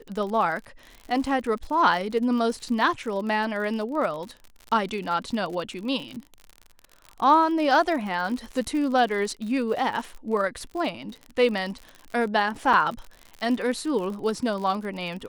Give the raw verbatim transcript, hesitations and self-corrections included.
the lark, and had replied in the most natural manner in the world, "I do not know what you mean." On the other hand, the two letters U F were explained. They meant Urbain Fabre, and Ursule was no longer named